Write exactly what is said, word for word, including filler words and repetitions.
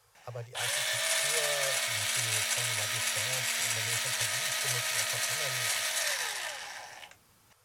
Aber die Architektur, die von La Défense, in der Nähe von Paris, benutzt auch von anderen